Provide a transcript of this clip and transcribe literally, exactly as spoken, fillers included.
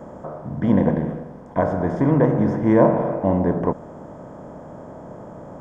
B negative, as the cylinder is here on the